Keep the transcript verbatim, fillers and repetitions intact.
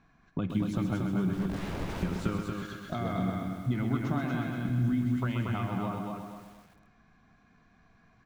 like you sometimes would. You know, so, uh, you know, we're trying to reframe how a lot of